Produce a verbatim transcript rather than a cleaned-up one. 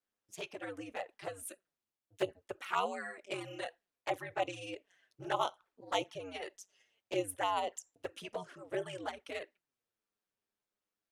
take it or leave it, because the, the power in everybody not liking it is that the people who really like it